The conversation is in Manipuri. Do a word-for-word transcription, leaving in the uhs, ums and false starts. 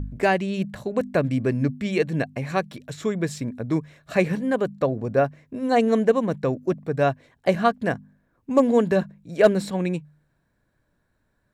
ꯒꯥꯔꯤ ꯊꯧꯕ ꯇꯝꯕꯤꯕ ꯅꯨꯄꯤ ꯑꯗꯨꯅ ꯑꯩꯍꯥꯛꯀꯤ ꯑꯁꯣꯏꯕꯁꯤꯡ ꯑꯗꯨ ꯍꯩꯍꯟꯅꯕ ꯇꯧꯕꯗ ꯉꯥꯏꯉꯝꯗꯕ ꯃꯇꯧ ꯎꯠꯄꯗ ꯑꯩꯍꯥꯛꯅ ꯃꯉꯣꯟꯗ ꯌꯥꯝꯅ ꯁꯥꯎꯅꯤꯡꯉꯤ ꯫